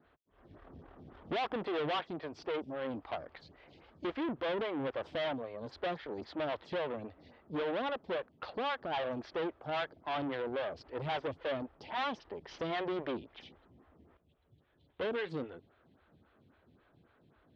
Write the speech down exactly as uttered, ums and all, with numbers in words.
Welcome to your Washington State Marine Parks. If you're boating with a family, and especially small children, you'll want to put Clark Island State Park on your list. It has a fantastic sandy beach. Boaters in the